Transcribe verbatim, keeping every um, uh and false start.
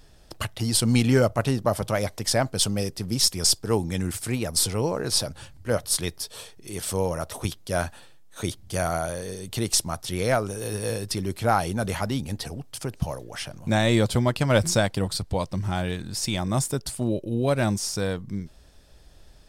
parti som Miljöpartiet, bara för att ta ett exempel, som är till viss del sprungen ur fredsrörelsen, plötsligt är för att skicka skicka krigsmateriel till Ukraina. Det hade ingen trott för ett par år sedan. Nej, jag tror man kan vara rätt säker också på att de här senaste två årens